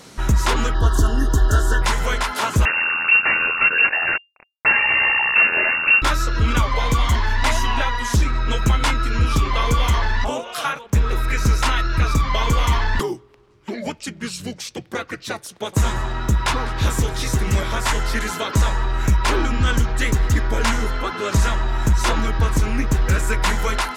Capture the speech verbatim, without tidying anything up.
Вот тебе звук, чтоб прокачаться, пацан. Хасл чистый, мой хасл через WhatsApp. Полю на людей и полю их по глазам. Со мной, пацаны, разогревайте.